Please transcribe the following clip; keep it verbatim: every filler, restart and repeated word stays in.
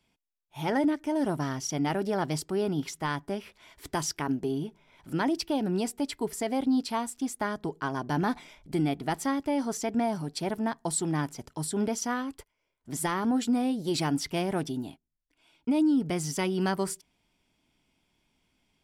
Helena Kellerová se narodila ve Spojených státech v Tuscumbii, v maličkém městečku v severní části státu Alabama dne dvacátého sedmého června osmnáct set osmdesát v zámožné jižanské rodině. Není bez zajímavosti,